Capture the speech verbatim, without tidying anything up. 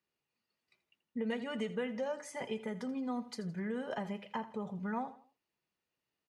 Le maillot des Bulldogs est à dominante bleue avec apport blanc.